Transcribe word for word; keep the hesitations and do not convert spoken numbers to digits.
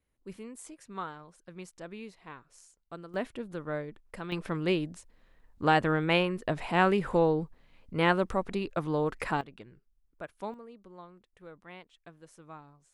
Within six miles of Miss W's house, on the left of the road, coming from Leeds, lie the remains of Howley Hall, now the property of Lord Cardigan, but formerly belonged to a branch of the Savars.